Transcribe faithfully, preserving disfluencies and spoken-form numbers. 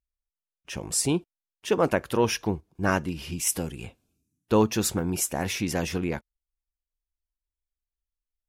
čomsi, čo má tak trošku nádych histórie. To, čo sme my starší zažili ako